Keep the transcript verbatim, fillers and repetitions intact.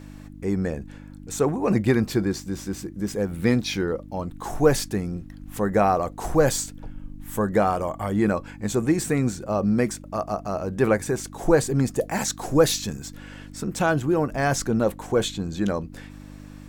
Amen. So we want to get into this this this this adventure on questing for God, or quest for God, or, or you know. And so these things uh, makes a, a, a difference. Like I said, quest. It means to ask questions. Sometimes we don't ask enough questions. You know,